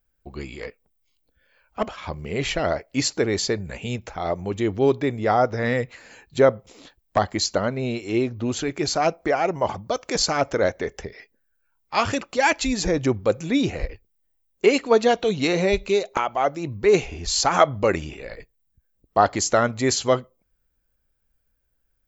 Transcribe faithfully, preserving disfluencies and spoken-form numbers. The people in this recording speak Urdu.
ہو گئی ہے۔ اب ہمیشہ اس طرح سے نہیں تھا۔ مجھے وہ دن یاد ہیں جب پاکستانی ایک دوسرے کے ساتھ پیار محبت کے ساتھ رہتے تھے۔ آخر کیا چیز ہے جو بدلی ہے؟ ایک وجہ تو یہ ہے کہ آبادی بے حساب بڑھی ہے۔ پاکستان جس وقت